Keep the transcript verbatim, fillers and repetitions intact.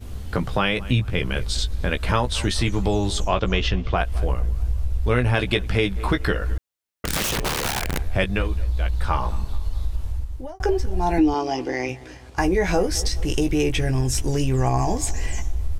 compliant e-payments, and accounts receivables automation platform. Learn how to get paid quicker. headnote dot com. Welcome to the Modern Law Library. I'm your host, the A B A Journal's Lee Rawls,